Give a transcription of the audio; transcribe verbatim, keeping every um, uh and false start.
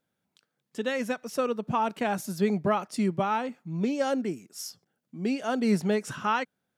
Today's episode of the podcast is being brought to you by MeUndies. MeUndies makes high